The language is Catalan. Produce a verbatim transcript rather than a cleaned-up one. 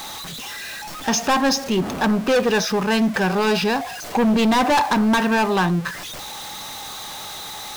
Està bastit amb pedra sorrenca roja combinada amb marbre blanc.